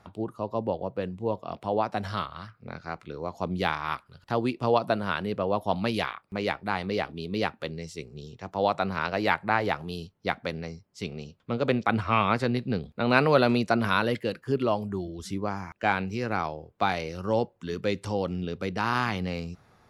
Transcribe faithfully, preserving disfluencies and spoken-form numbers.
พุทธเขาก็บอกว่าเป็นพวกภาวะตัณหานะครับหรือว่าความอยากถ้าวิภาวะตัณหานี่แปลว่าความไม่อยากไม่อยากได้ไม่อยากมีไม่อยากเป็นในสิ่งนี้ถ้าภาวะตัณหาก็อยากได้อยากมีอยากเป็นในสิ่งนี้มันก็เป็นตัณหาชนิดหนึ่งดังนั้นเวลามีตัณหาอะไรเกิดขึ้นลองดูซิว่าการที่เราไปรบหรือไปทนหรือไปได้ใน